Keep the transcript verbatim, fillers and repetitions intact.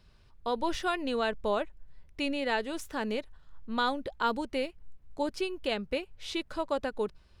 অবসর নেওয়ার পর, তিনি রাজস্থানের মাউন্ট আবুতে কোচিং ক্যাম্পে শিক্ষকতা করতেন।